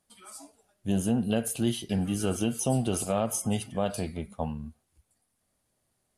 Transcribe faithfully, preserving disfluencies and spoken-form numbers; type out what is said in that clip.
Wir sind letztlich in dieser Sitzung des Rats nicht weitergekommen.